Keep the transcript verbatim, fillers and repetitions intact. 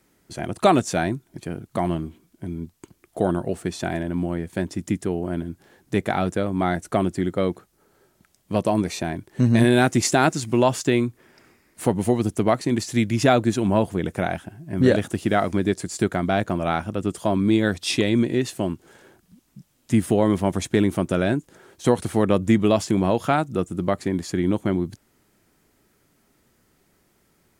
zijn. Dat kan het zijn. Weet je, het kan een, een corner office zijn en een mooie fancy titel en een dikke auto. Maar het kan natuurlijk ook wat anders zijn. Mm-hmm. En inderdaad die statusbelasting voor bijvoorbeeld de tabaksindustrie, die zou ik dus omhoog willen krijgen. En wellicht yeah. dat je daar ook met dit soort stukken aan bij kan dragen. Dat het gewoon meer shamen is van die vormen van verspilling van talent. Zorg ervoor dat die belasting omhoog gaat. Dat de tabaksindustrie nog meer moet